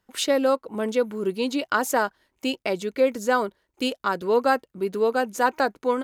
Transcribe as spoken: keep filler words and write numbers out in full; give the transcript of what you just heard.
खुबशे लोक म्हणजे भुरगीं जीं आसा तीं एजुकेट जावन तीं आदवोगाद बिदवोगाद जातात पूण